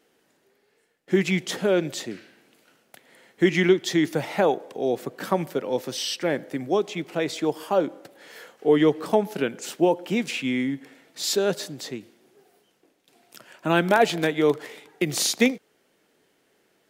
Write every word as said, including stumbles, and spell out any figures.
Who do you turn to? Who do you look to for help or for comfort or for strength? In what do you place your hope or your confidence? What gives you certainty? And I imagine that your instinct